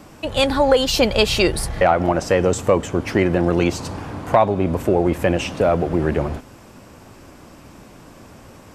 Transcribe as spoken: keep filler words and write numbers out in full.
Inhalation issues. I want to say those folks were treated and released probably before we finished uh, what we were doing.